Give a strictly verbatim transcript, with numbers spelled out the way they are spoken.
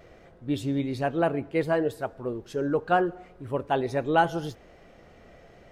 visibilizar la riqueza de nuestra producción local y fortalecer lazos